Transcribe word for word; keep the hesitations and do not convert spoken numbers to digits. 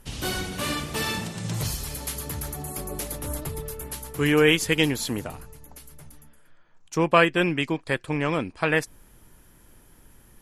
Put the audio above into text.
브이오에이 세계뉴스입니다. 조 바이든 미국 대통령은 팔레스